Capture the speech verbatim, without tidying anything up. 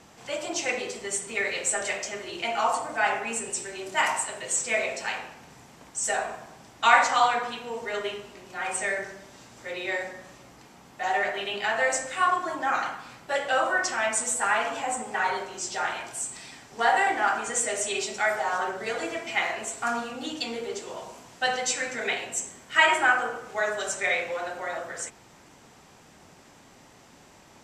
They contribute to this theory of subjectivity and also provide reasons for the effects of this stereotype. So, are taller people really nicer, prettier, better at leading others? Probably not. But over time, society has knighted these giants. Whether or not these associations are valid really depends on the unique individual. But the truth remains, height is not the worthless variable in the formula for success.